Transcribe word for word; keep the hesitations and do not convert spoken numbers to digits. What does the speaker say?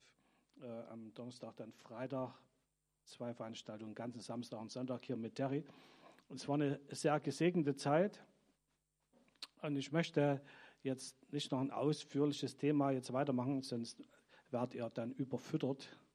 äh, am Donnerstag, dann Freitag, zwei Veranstaltungen, ganzen Samstag und Sonntag hier mit Terry. Und es war eine sehr gesegnete Zeit. Und ich möchte jetzt nicht noch ein ausführliches Thema jetzt weitermachen, sonst werdet ihr dann überfüttert